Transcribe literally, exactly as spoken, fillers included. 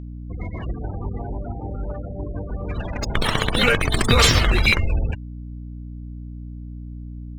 Ready to go.